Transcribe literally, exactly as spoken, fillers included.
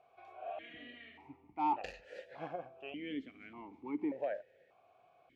大。医院的小孩哦，不会变坏。